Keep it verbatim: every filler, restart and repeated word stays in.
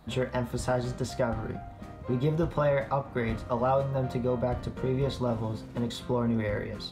emphasizes discovery. We give the player upgrades, allowing them to go back to previous levels and explore new areas.